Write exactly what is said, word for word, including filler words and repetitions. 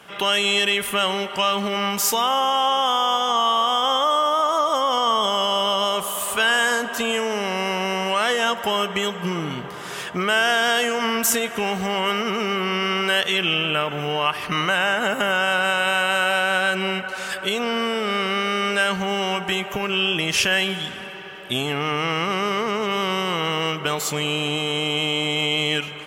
الطير فوقهم صافات ويقبضن ما يمسكهن إلا الرحمن إنه بكل شيء بصير.